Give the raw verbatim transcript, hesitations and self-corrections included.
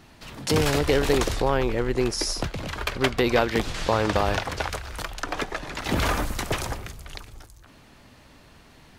Damn, look at everything flying. Everything's... Every big object flying by.